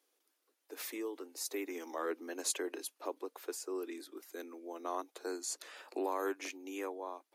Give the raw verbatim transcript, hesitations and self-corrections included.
The field and stadium are administered as public facilities within Oneonta's large Neowah